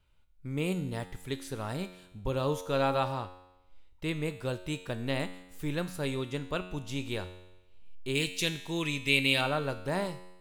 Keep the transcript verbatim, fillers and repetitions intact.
में नैट्टफ़्लिक्स राहें ब्राउज़ करा दा हा ते में गलती कन्नै फिल्म संयोजन पर पुज्जी गेआ। एह् झनकोरी देने आह्‌ला लगदा ऐ!